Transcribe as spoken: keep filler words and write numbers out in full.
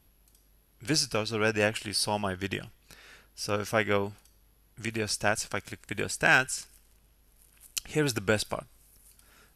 visitors already actually saw my video. So if I go video stats, if I click video stats, here's the best part.